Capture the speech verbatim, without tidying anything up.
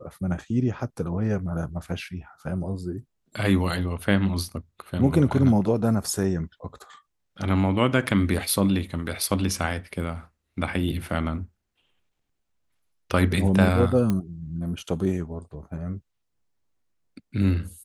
تبقى في مناخيري حتى لو هي ما ما فيهاش ريحة. فاهم قصدي إيه؟ ايوه ايوه، فاهم قصدك، ممكن فاهم يكون انا. الموضوع ده نفسيا مش اكتر. انا الموضوع ده كان بيحصل لي كان بيحصل لي ساعات كده، ده حقيقي فعلا. طيب هو انت. الموضوع ده مش طبيعي برضه، فاهم. مم.